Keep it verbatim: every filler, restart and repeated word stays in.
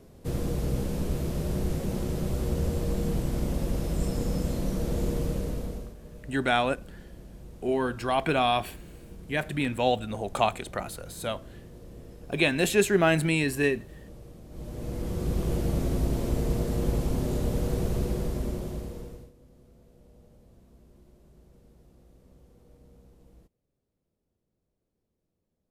your ballot or drop it off. You have to be involved in the whole caucus process. So, again, this just reminds me is that